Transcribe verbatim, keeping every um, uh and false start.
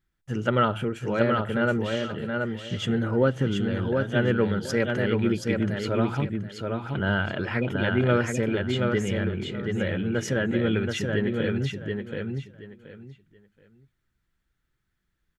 لتامر عاشور شوية، لكن أنا مش لكن أنا مش مش من هواة ال- الأغاني الرومانسية بتاع الجيل الجديد بصراحة. بصراحة أنا الحاجات القديمة بس هي اللي بتشدني، يعني زي الناس القديمة اللي بتشدني، فاهمني.